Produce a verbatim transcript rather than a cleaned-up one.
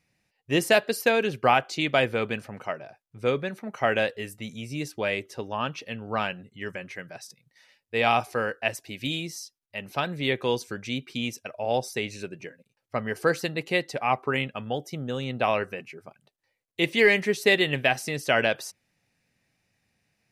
This episode is brought to you by Vauban from Carta. Vauban from Carta is the easiest way to launch and run your venture investing. They offer S P Vs and fund vehicles for G Ps at all stages of the journey, from your first syndicate to operating a multi-million dollar venture fund. If you're interested in investing in startups,